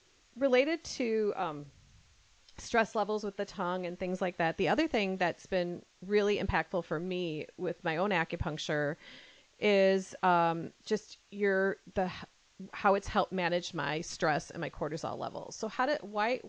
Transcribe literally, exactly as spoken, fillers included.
related to um, stress levels with the tongue and things like that, the other thing that's been really impactful for me with my own acupuncture is um, just your the how it's helped manage my stress and my cortisol levels. So how do why